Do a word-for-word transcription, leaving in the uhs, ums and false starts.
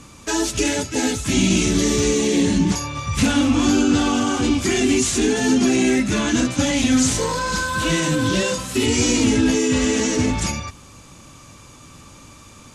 Just get that feeling. Come along, pretty soon we're gonna play your song. Can you feel it?